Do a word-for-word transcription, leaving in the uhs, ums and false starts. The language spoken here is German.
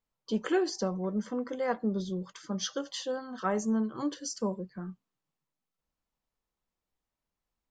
Die Klöster wurden von Gelehrten besucht, von Schriftstellern, Reisenden und Historikern.